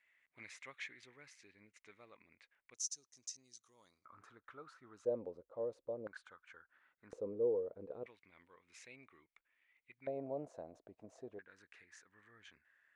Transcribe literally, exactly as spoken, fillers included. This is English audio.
when a structure is arrested in its development but still continues growing until it closely resembles a corresponding structure in some lower and adult member of the same group, it may in one sense be considered as a case of reversion.